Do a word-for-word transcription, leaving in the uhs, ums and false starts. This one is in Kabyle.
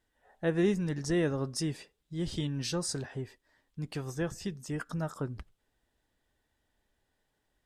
Abrid n Lezzayer ɣezzif, yak yenǧeḍ s lḥif, nekk bdiɣ-t-id d iqnaqen.